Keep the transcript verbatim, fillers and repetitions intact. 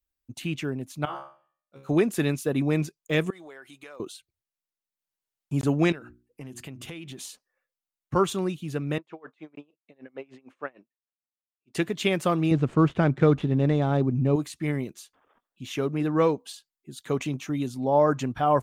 teacher, and it's not a coincidence that he wins everywhere he goes. He's a winner, and it's contagious. Personally, he's a mentor to me and an amazing friend. He took a chance on me as a first-time coach at an N A I A with no experience. He showed me the ropes. His coaching tree is large and powerful.